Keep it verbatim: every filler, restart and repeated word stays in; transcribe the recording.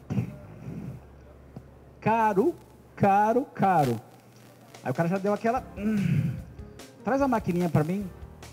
Caro, caro, caro. Aí o cara já deu aquela... Hum, traz a maquininha para mim.